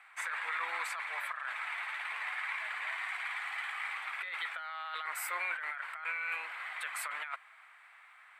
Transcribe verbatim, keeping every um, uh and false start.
Serbulu subwoofer. Oke, kita langsung dengarkan cek soundnya.